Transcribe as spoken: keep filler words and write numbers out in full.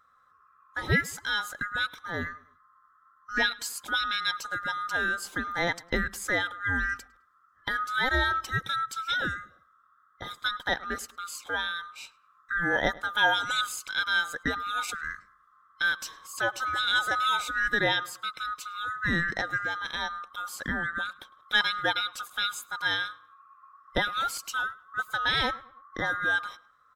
This is a rectum. Blood streaming into the windows from that outside world. And yet I'm talking to you. I think that must be strange. Or at the very least, it is unusual. It certainly is unusual that I'm speaking to you, everyone, and us all week, getting ready to face the day. I used to, with the man, I would.